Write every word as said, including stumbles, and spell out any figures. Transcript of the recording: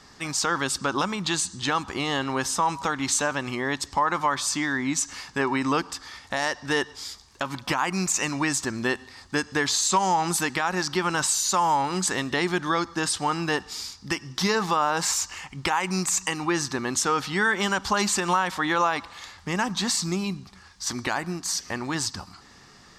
service, but let me just jump in with Psalm thirty-seven here. It's part of our series that we looked at that of guidance and wisdom, that that there's psalms, that God has given us songs, and David wrote this one that that give us guidance and wisdom. And so if you're in a place in life where you're like, man, I just need some guidance and wisdom,